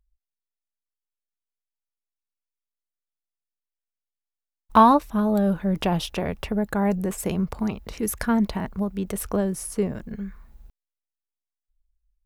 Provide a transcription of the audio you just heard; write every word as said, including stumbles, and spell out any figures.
All follow her gesture to regard the same point, whose content will be disclosed soon.